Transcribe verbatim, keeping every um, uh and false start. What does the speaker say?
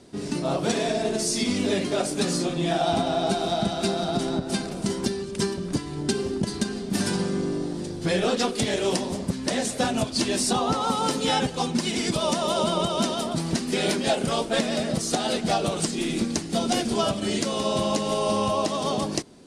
A ver si dejas de soñar. Pero yo quiero esta noche soñar contigo, que me arropes al calorcito de tu abrigo.